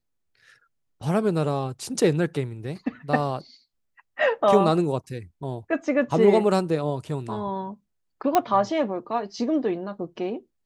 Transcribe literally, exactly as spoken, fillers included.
바람의 나라 진짜 옛날 게임인데? 나 어, 기억나는 것 같아. 어. 그치, 그치. 가물가물한데, 어, 기억나. 어, 그거 음. 다시 해볼까? 지금도 있나, 그 게임?